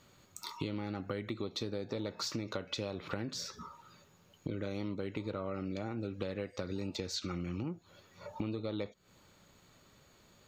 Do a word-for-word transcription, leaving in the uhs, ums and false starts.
ఏమైనా బయటికి వచ్చేదైతే లెగ్స్ని కట్ చేయాలి ఫ్రెండ్స్. ఇక్కడ ఏం బయటికి రావడం లే, అందుకు డైరెక్ట్ తగిలించేస్తున్నాం మేము. ముందుగా లెఫ్ట్